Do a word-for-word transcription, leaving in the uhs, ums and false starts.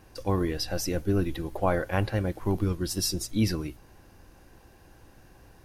aureus has the ability to acquire antimicrobial resistance easily.